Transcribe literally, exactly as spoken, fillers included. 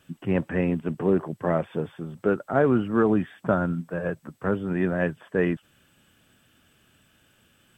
campaigns and political processes. But I was really stunned that the President of the United States